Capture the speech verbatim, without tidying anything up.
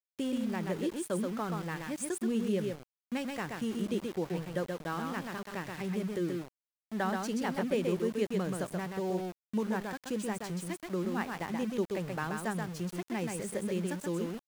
Tin là lợi ích sống còn là hết sức nguy hiểm, ngay cả khi ý định của hành động đó là cao cả hay nhân từ. Đó chính là vấn đề đối với việc mở rộng NATO. Một loạt các chuyên gia chính sách đối ngoại đã liên tục cảnh báo rằng chính sách này sẽ dẫn đến rắc rối,